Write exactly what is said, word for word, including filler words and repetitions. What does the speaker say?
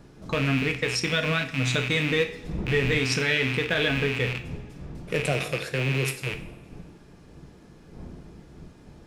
con Enrique Zimmerman, que nos atiende desde Israel. ¿Qué tal, Enrique? ¿Qué tal, Jorge? Un gusto.